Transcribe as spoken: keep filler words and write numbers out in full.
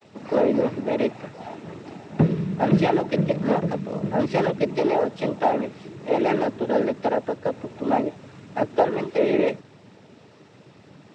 Coelho verídico. Anciano que te Cácapo, anciano que tiene ochenta años, en la natural de Tarapacá, Putumayo. Actualmente vive